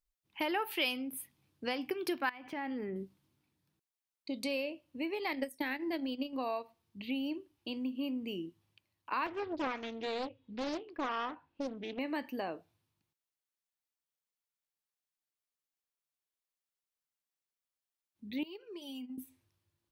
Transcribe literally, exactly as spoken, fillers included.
Hello friends, welcome to my channel. Today we will understand the meaning of dream in Hindi. आज हम जानेंगे dream का हिंदी में मतलब। Dream means